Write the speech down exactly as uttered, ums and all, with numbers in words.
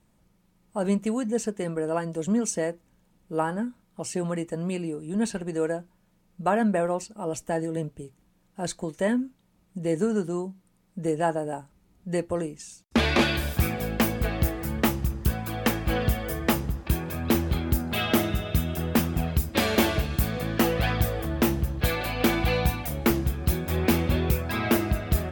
El vint-i-vuit de setembre de l'any dos mil set, l'Anna, el seu marit Emilio i una servidora varen veure'ls a l'estadi olímpic. Escoltem de du-du-du, de da-da-da, de Police.